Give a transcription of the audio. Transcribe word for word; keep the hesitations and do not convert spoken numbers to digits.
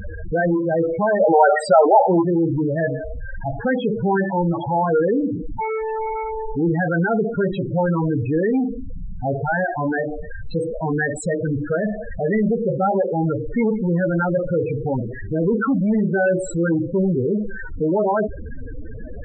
they, they play it like, so what we'll do is we have a pressure point on the high E, we have another pressure point on the G, okay, on that, just on that second fret, and then just above it on the fifth we have another pressure point. Now we could use those three fingers, but what I